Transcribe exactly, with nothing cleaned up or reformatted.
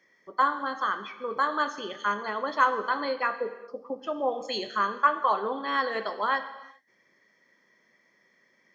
หนูตั้งมาสาม ช หนูตั้งมา สี่ ครั้งแล้ว เมื่อเช้าหนูตั้งนาฬิกาปลุกทุก ๆ ชั่วโมง สี่ ครั้ง ตั้งก่อนล่วงหน้าเลย แต่ว่า